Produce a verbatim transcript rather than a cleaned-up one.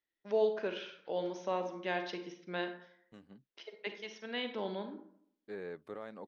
Walker olması lazım gerçek ismi. Hı hı. Filmdeki ismi neydi onun? Eee, Brian